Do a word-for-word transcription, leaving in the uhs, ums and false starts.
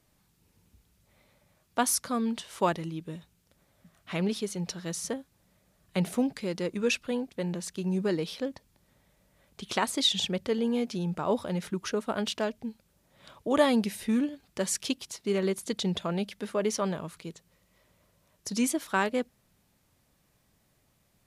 Was kommt vor der Liebe? Heimliches Interesse? Ein Funke, der überspringt, wenn das Gegenüber lächelt? Die klassischen Schmetterlinge, die im Bauch eine Flugshow veranstalten? Oder ein Gefühl, das kickt wie der letzte Gin Tonic, bevor die Sonne aufgeht? Zu dieser Frage